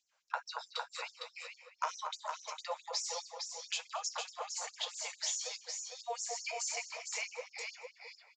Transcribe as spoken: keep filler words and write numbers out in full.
à te retrouver, à retrouver ton aussi. Je pense que c'est aussi oser s'écouter.